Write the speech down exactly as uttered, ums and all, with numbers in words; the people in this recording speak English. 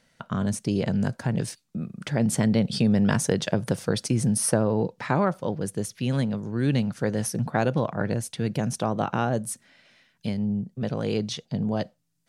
honesty and the kind of transcendent human message of the first season so powerful was this feeling of rooting for this incredible artist who, against all the odds in middle age and what